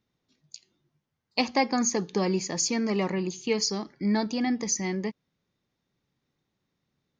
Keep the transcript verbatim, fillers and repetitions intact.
Esta conceptualización de lo religioso no tiene antecedentes históricos.